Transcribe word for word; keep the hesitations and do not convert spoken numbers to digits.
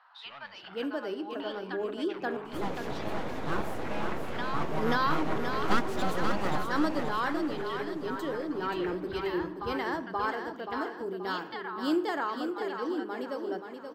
என்பதை பிரதமர் மோடி நமது நாடும் என்று நான் நம்புகிறேன் என பாரத பிரதமர் கூறினார். இந்த ராமர் கோயில் மனித உலக